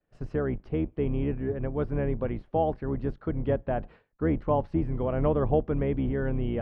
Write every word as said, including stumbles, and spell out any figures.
necessary tape they needed, and it wasn't anybody's fault here. We just couldn't get that grade twelve season going. I know they're hoping maybe here in the